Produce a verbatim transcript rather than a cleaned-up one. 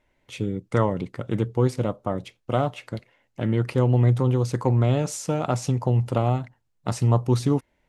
teórica e depois ser a parte prática, é meio que é o momento onde você começa a se encontrar, assim, uma possível